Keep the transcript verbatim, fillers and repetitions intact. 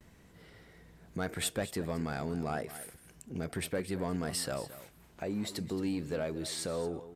my perspective on my own life, my perspective on myself. I used to believe that I was so